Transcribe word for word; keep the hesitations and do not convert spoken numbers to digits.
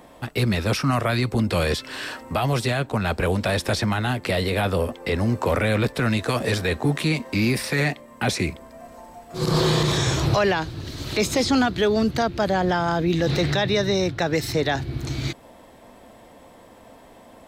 eme veintiuno radio punto es. Vamos ya con la pregunta de esta semana que ha llegado en un correo electrónico, es de Cookie y dice así. Hola, esta es una pregunta para la bibliotecaria de cabecera.